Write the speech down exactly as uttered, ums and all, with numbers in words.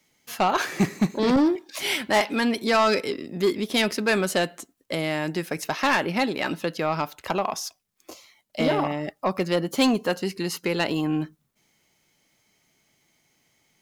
För. Mm. Nej, men jag, vi, vi kan ju också börja med att säga att eh, du faktiskt var här i helgen för att jag har haft kalas. Eh, ja. Och att vi hade tänkt att vi skulle spela in